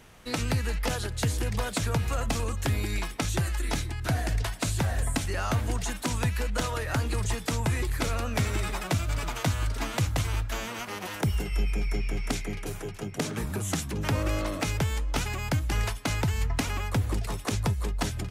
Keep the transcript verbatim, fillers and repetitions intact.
Или да кажа, че ще бачкам пет до три, четири, пет, шест. Дяволчето вика давай, ангелчето вика ми. Полека с това.